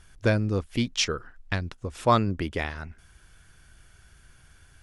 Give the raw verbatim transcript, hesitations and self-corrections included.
Then the feature and the fun began.